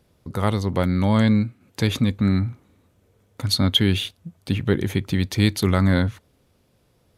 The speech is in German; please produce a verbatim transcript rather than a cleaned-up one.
Gerade so bei neuen Techniken kannst du natürlich dich über Effektivität so lange